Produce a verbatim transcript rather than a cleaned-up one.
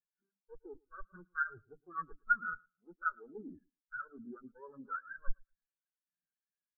Okay, Captain Charles, just around the corner, we've got Louise. I'll be unveiling their Alex